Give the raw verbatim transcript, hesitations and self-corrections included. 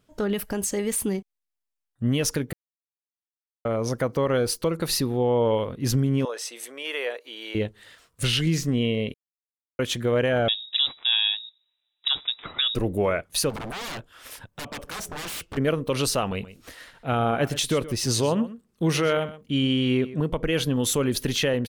то ли в конце весны. Несколько за которые столько всего изменилось и в мире, и в жизни. Короче говоря, другое. Все другое. А подкаст наш примерно тот же самый. Это четвертый сезон уже, и мы по-прежнему с Олей встречаемся